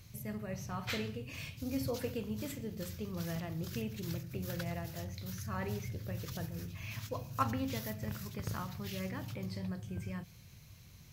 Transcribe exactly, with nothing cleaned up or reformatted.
इसे हम फर्श साफ़ करेंगे क्योंकि सोफ़े के नीचे से जो डस्टिंग वगैरह निकली थी, मिट्टी वगैरह डस्ट, वो सारी इसके ऊपर टिपक गई। वो अब ये चकाचक होकर साफ़ हो जाएगा, टेंशन मत लीजिए आप।